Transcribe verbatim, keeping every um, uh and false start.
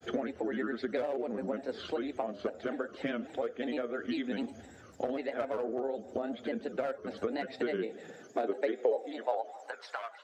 twenty-four years ago when we went to sleep on September tenth like any other evening, only to have our world plunged into darkness the next day by the fateful evil that stalks